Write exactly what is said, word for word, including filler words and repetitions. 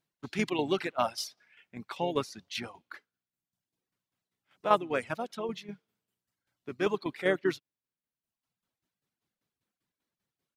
for people to look at us and call us a joke. By the way, have I told you the biblical characters